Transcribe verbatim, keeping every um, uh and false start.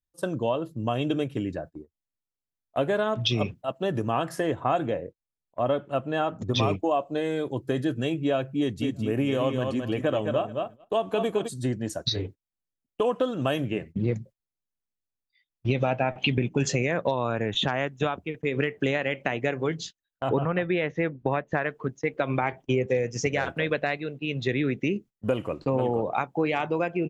Percent golf mind में खेली जाती है। अगर आप जी अप, अपने दिमाग से हार गए और अपने आप दिमाग को आपने उत्तेजित नहीं किया कि ये जीत मेरी है और मैं जीत लेकर आऊंगा, तो आप कभी कुछ जीत नहीं सकते। Total mind game. ये ये बात आपकी बिल्कुल सही है। और शायद जो आपके फेवरेट प्लेयर है टाइगर वुड्स, उन्होंने भी ऐसे बहुत सारे खुद से कमबैक किए थे, जैसे कि आपने भी बताया कि उनकी इंजरी हुई थी। बिल्कुल। तो बिल्कुल। आपको याद होगा कि